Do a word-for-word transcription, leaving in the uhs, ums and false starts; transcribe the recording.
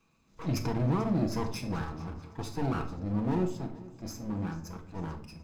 Il territorio di Sorcivaglia è costellato di numerose testimonianze archeologiche.